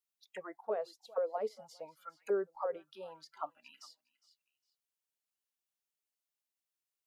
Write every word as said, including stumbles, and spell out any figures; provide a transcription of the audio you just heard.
to requests for licensing from third-party games companies.